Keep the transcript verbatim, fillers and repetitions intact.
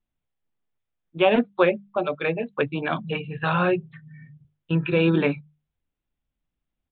Ya después, cuando creces, pues sí, ¿no? Ya dices, ay, increíble.